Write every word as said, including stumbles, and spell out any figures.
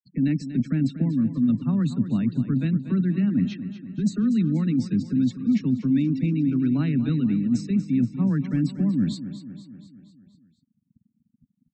Disconnects the transformer from the power supply to prevent further damage. This early warning system is crucial for maintaining the reliability and safety of power transformers.